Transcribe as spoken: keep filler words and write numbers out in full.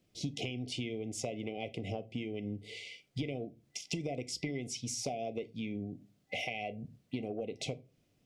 he came to you and said, you know, I can help you. And, you know, through that experience, he saw that you had, you know, what it took